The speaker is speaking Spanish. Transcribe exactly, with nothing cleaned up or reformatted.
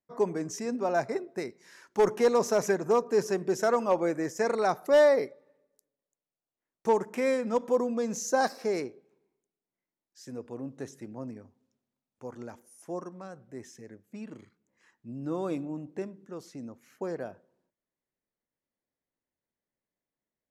convenciendo a la gente? ¿Por qué los sacerdotes empezaron a obedecer la fe? ¿Por qué? No por un mensaje, sino por un testimonio, por la forma de servir, no en un templo, sino fuera.